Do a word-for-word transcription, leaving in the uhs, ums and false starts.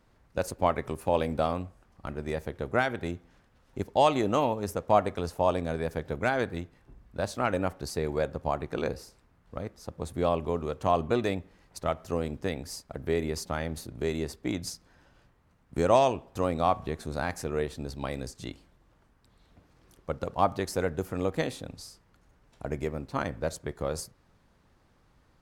That's a particle falling down under the effect of gravity. If all you know is the particle is falling under the effect of gravity, that's not enough to say where the particle is, right? Suppose we all go to a tall building, start throwing things at various times with various speeds. We're all throwing objects whose acceleration is minus g. But the objects are at different locations at a given time. That's because